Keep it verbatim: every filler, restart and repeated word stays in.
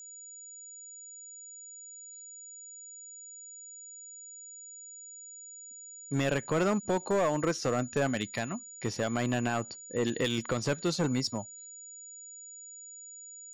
Me recuerda un poco a un restaurante americano que se llama In and Out. El, el concepto es el mismo.